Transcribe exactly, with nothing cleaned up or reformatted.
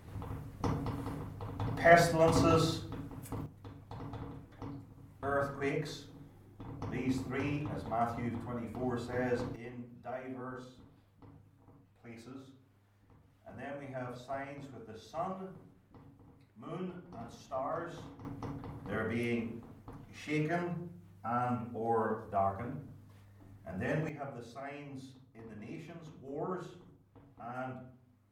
pestilences, earthquakes. These three, as Matthew twenty-four says, in diverse places. And then we have signs with the sun, moon, and stars. They're being shaken and or darkened. And then we have the signs in the nations, wars and